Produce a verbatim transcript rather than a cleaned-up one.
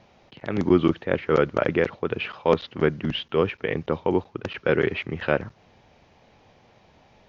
کمی بزرگتر شود و اگر خودش خواست و دوست داشت به انتخاب خودش برایش میخرم.